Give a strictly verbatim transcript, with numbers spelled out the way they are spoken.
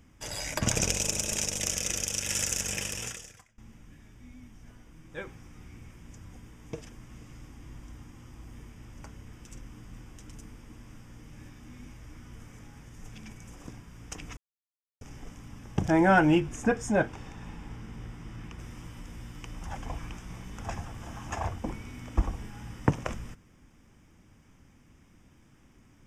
Nope. Hang on, need snip snip.